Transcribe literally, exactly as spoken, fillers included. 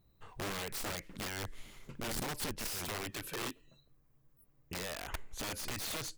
Or it's like, you know, there's lots of different... Slow defeat. Yeah, so it's it's just